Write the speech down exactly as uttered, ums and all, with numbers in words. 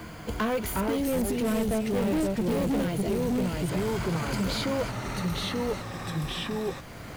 Our experienced driver will work with the organizer to ensure to ensure to ensure